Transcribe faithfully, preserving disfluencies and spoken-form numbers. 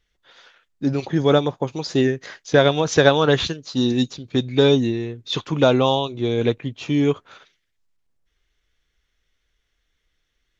Et donc oui, voilà, moi franchement, c'est c'est vraiment c'est vraiment la Chine qui est- qui me fait de l'œil et surtout la langue, euh, la culture.